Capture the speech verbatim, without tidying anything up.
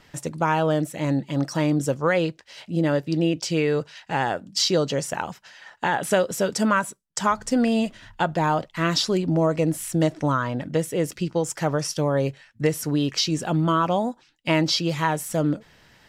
domestic violence and, and claims of rape, you know, if you need to uh, shield yourself. Uh, so, so Tomas, talk to me about Ashley Morgan Smithline. This is People's cover story this week. She's a model, and she has some